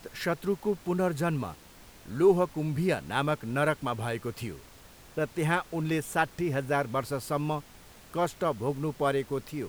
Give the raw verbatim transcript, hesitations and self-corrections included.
अजातशत्रुको पुनर्जन्म लोहकुम्भिय नामक नरकमा भएको थियो र त्यहाँ उनले साट्ठी हजार वर्षसम्म कष्ट भोग्नु परेको थियो।